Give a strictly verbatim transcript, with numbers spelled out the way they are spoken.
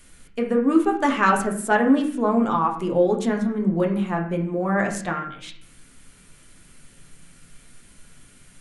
If the roof of the house had suddenly flown off, the old gentleman wouldn't have been more astonished.